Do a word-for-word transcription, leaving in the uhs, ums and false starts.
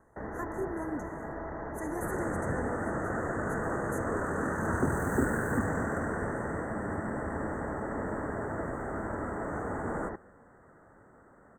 Happy Monday. So yesterday's journal was